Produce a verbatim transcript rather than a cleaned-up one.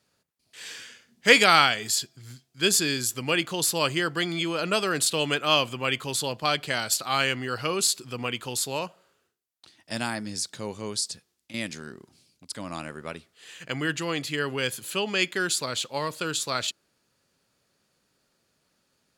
Hey guys, this is the Muddy Coleslaw here, bringing you another installment of the Muddy Coleslaw podcast. I am your host, the Muddy Coleslaw. And I'm his co-host, Andrew. What's going on, everybody? And we're joined here with filmmaker slash author slash